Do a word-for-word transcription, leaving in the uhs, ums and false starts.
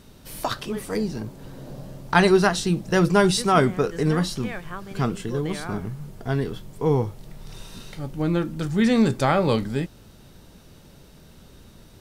fucking freezing. And it was actually, there was no snow, but in the rest of the country there was snow. And it was, oh. God, when they're, they're reading the dialogue, they...